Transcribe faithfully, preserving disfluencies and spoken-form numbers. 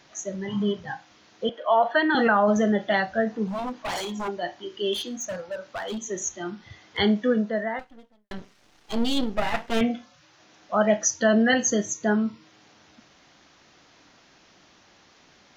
X M L data. It often allows an attacker to view files on the application server file system and to interact with any backend or external system